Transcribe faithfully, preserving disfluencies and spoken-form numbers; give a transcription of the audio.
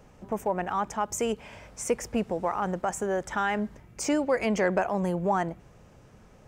perform an autopsy. Six people were on the bus at the time. Two were injured, but only one